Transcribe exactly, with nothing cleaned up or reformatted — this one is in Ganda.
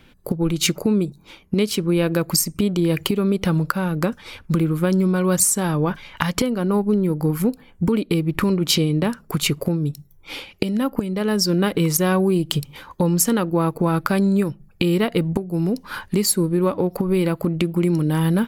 ku buli kikumi ne kibuyaga ku sipiidi ya kilomita mukaaga buli luvannyuma lwa ssaawa ate nga n'obunnyogovu buli ebitundu kyenda ku kikumi. Ennaku endala zonna eza wiiki omusana gwakwaka nnyo era ebbugumu lisuubirwa okubeera ku diguli munaana